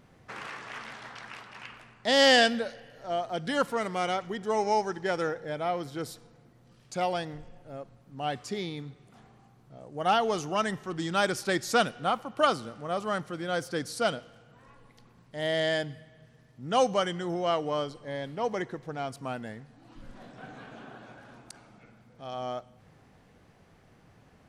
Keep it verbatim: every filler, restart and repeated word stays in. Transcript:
And uh, a dear friend of mine, I, we drove over together, and I was just telling uh, my team, uh, when I was running for the United States Senate, not for president, when I was running for the United States Senate, and nobody knew who I was, and nobody could pronounce my name. Uh,